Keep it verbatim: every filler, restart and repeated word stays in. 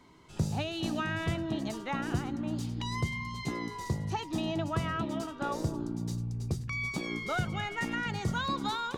Hey, you wine me and dine me, take me anywhere I wanna go. But when the night is over,